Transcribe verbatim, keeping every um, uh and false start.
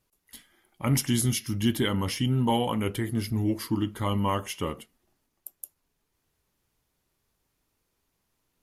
Anschließend studierte er Maschinenbau an der Technischen Hochschule Karl-Marx-Stadt.